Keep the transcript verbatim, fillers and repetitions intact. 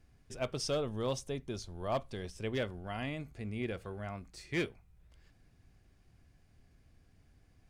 This episode of Real Estate Disruptors. Today we have Ryan Pineda for round two.